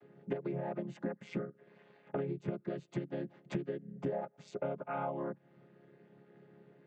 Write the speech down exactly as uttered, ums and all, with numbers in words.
that we have in Scripture. I mean, he took us to the to the depths of our